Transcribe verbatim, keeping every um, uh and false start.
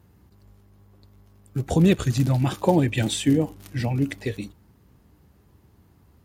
Le premier président marquant est bien sûr Jean-Luc Théry.